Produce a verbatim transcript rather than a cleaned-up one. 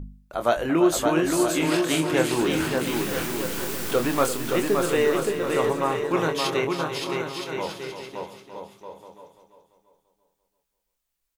Aber los, los, los, ich krieg ja so. Da will man zum dritten Mal, da haben wir hundert Städte.